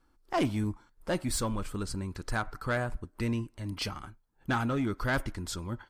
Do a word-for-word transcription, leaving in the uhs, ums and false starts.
Hey you, thank you so much for listening to Tap the Craft with Denny and John. Now I know you're a crafty consumer,